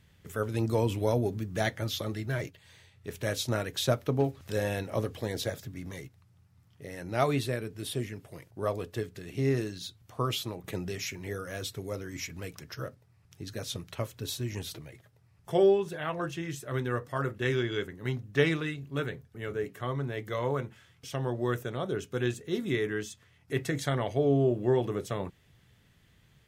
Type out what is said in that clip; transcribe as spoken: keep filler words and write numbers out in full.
If everything goes well, we'll be back on Sunday night. If that's not acceptable, then other plans have to be made. And now he's at a decision point relative to his personal condition here as to whether he should make the trip. He's got some tough decisions to make. Colds, allergies, I mean, they're a part of daily living. I mean, daily living. You know, they come and they go, and some are worse than others. But as aviators, it takes on a whole world of its own.